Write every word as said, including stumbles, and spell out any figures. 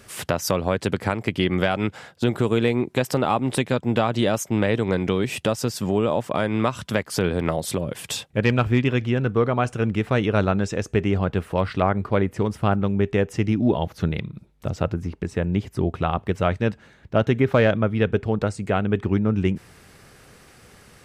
Das soll heute bekannt gegeben werden. Sönke Röhling, gestern Abend sickerten da die ersten Meldungen durch, dass es wohl auf einen Machtwechsel hinausläuft. Ja, demnach will die regierende Bürgermeisterin Giffey ihrer Landes-S P D heute vorschlagen, Koalitionsverhandlungen mit der C D U aufzunehmen. Das hatte sich bisher nicht so klar abgezeichnet. Da hatte Giffey ja immer wieder betont, dass sie gerne mit Grünen und Linken